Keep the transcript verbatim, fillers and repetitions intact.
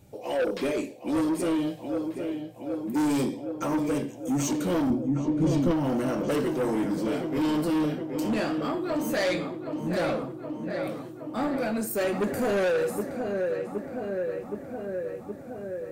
all day. You know what I'm saying? You know what I'm saying? Then I don't think you should come. You should come home and have a baby thrown in his lap. You know what I'm saying? No, I'm gonna say no. No. I'm gonna say because because because because because.